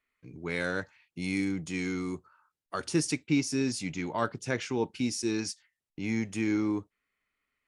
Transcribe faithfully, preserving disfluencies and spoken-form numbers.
where you do artistic pieces, you do architectural pieces, you do